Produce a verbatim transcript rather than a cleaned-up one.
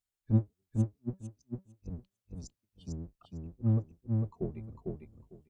recording, recording, recording.